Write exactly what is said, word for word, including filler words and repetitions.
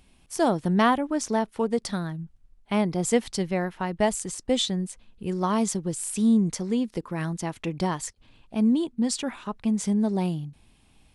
So the matter was left for the time, and as if to verify Beth's suspicions, Eliza was seen to leave the grounds after dusk and meet Mister Hopkins in the lane.